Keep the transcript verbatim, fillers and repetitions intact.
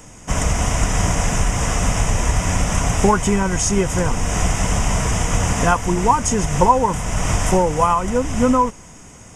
fourteen hundred C F M. Now if we watch this blower for a while, you'll, you'll notice